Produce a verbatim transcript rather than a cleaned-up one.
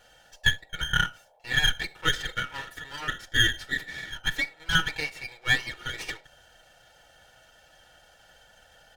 Second and a half. Yeah, big question, but from our experience, we've, I think navigating where you host your